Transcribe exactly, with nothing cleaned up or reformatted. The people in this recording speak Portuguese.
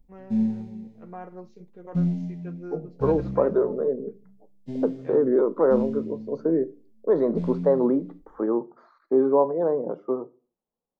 uma, a Marvel sempre que agora necessita de, de Pro Spider-Man. É sério, eu para nunca não sabia. Imagina, tipo o Stan Lee foi ele que fez o Homem-Aranha, acho eu.